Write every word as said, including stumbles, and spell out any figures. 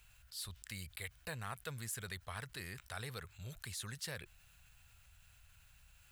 சுத்தி கெட்ட நாத்தம் வீசுறதை பார்த்து தலைவர் மூக்கை சுளிச்சாரு.